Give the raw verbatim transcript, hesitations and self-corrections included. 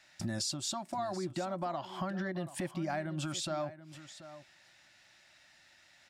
So, so far we've done about one hundred fifty items or so.